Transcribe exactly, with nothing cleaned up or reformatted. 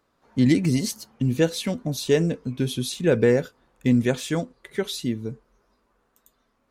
Il existe une version ancienne de ce syllabaire et une version cursive.